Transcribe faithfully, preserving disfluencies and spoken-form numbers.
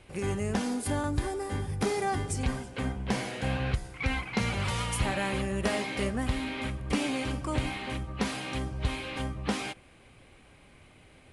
그 음성 하나 들었지. 사랑을 할 때만 피는 꽃.